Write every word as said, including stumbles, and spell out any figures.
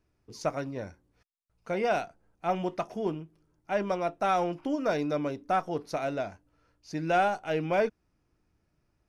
sa Kanya. Kaya ang mutakun ay mga taong tunay na may takot sa Allah. Sila ay may